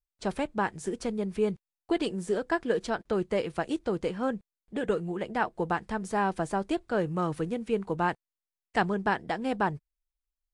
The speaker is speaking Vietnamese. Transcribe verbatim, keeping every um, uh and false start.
cho phép bạn giữ chân nhân viên, quyết định giữa các lựa chọn tồi tệ và ít tồi tệ hơn, đưa đội ngũ lãnh đạo của bạn tham gia và giao tiếp cởi mở với nhân viên của bạn. Cảm ơn bạn đã nghe bản